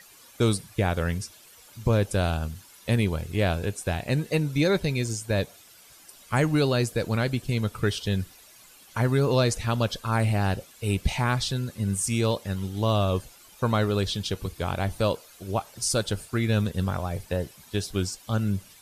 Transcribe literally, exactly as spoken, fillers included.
those gatherings. But um, anyway, yeah, it's that. And and the other thing is, is that I realized that when I became a Christian, I realized how much I had a passion and zeal and love for my relationship with God. I felt what, such a freedom in my life that just was un,